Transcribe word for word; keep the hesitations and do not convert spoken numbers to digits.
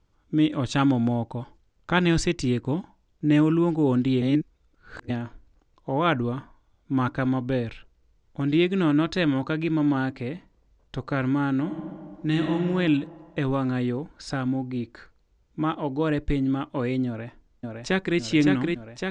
mi ochamo moko. Kane osetieko, ne oluongo ondiek. Owadwa, maka maber. Ondiegno notemo ka gima make, to kar mano ne ong'wel e wang'ayo saa mogik, ma ogore piny ma ohinyore. Chakre chieng'no